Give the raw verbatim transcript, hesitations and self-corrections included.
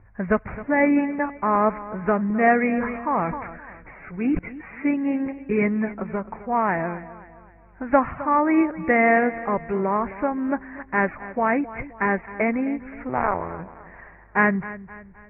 The playing of the merry harp, sweet singing in the choir. The holly bears a blossom as white as any flower, and